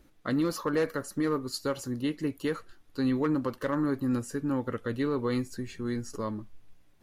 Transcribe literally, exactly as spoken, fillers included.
Они восхваляют как смелых государственных деятелей тех, кто невольно подкармливает ненасытного крокодила воинствующего ислама.